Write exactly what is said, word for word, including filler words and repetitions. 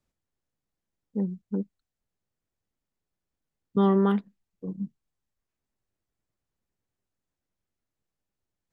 Hı hı. Normal.